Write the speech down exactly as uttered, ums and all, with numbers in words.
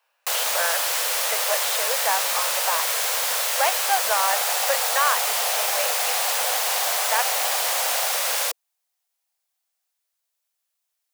is what shows up on the back. Legs are broad, but not straight. That's